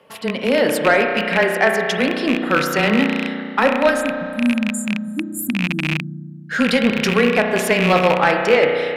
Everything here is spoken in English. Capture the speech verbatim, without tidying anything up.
often is, right? Because as a drinking person, I wasn't who didn't drink at the same level I did.